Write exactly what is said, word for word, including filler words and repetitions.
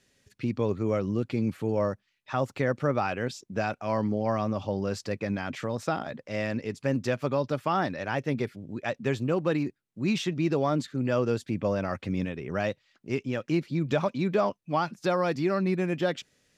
people who are looking for healthcare providers that are more on the holistic and natural side. And it's been difficult to find. And I think if we, there's nobody, we should be the ones who know those people in our community, right? It, you know, if you don't, you don't want steroids, you don't need an injection.